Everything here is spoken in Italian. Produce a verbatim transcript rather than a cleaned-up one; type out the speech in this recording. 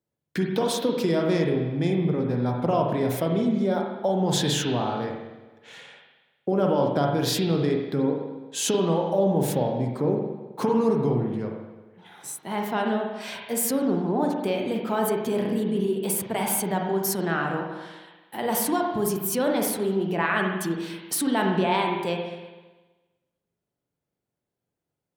piuttosto che avere un membro della propria famiglia omosessuale. Una volta ha persino detto: sono omofobico con orgoglio. Stefano, sono molte le cose terribili espresse da Bolsonaro. La sua posizione sui migranti, sull'ambiente.